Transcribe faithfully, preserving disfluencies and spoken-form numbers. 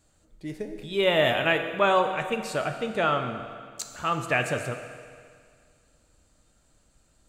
Do you think? Yeah, and I well, I think so. I think um, Harm's dad says to